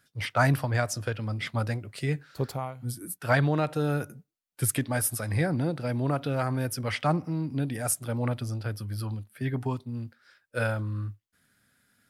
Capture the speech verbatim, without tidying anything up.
ein Stein vom Herzen fällt und man schon mal denkt, okay, total. Drei Monate, das geht meistens einher, ne? Drei Monate haben wir jetzt überstanden, ne? Die ersten drei Monate sind halt sowieso mit Fehlgeburten ähm,